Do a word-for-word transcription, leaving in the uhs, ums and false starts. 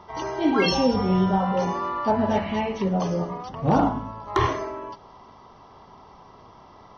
那有些注意到不？刚才在开，知道不？啊？